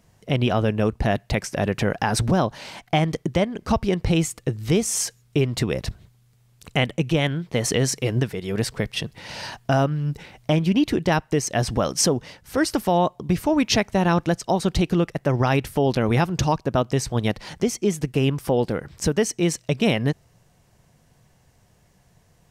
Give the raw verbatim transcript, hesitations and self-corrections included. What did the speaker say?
any other Notepad text editor as well. And then copy and paste this into it. And again, this is in the video description. Um, and you need to adapt this as well. So first of all, before we check that out, let's also take a look at the right folder. We haven't talked about this one yet. This is the game folder. So this is, again,